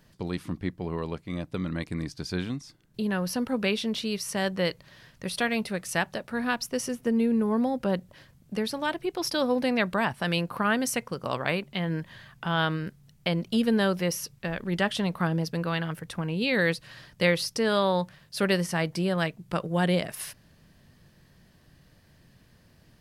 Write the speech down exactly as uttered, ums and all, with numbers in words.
belief from people who are looking at them and making these decisions? You know, some probation chiefs said that they're starting to accept that perhaps this is the new normal, but there's a lot of people still holding their breath. I mean, crime is cyclical, right? And um, and even though this uh, reduction in crime has been going on for twenty years, there's still sort of this idea like, but what if?